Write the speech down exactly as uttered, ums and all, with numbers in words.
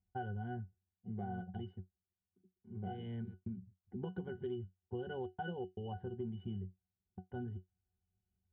Claro, también. Va. Buenísimo. Vale. Eh, ¿vos qué preferís? ¿Poder volar o, o hacerte invisible? Bastante.